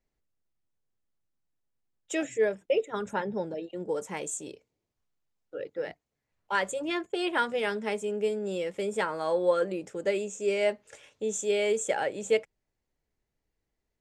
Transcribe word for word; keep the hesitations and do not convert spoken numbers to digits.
就是非常传统的英国菜系。对对，哇，今天非常非常开心跟你分享了我旅途的一些一些小一些。